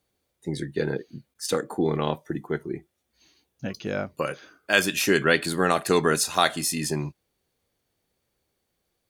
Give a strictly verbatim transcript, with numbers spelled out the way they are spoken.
things are going to start cooling off pretty quickly. Heck yeah. But as it should, right? Because we're in October, it's hockey season.